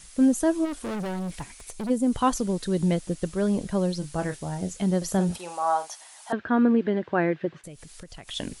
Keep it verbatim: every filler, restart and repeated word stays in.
From the several foregoing facts, it is impossible to admit that the brilliant colors of butterflies, and of some few moths, have commonly been acquired for the sake of protection.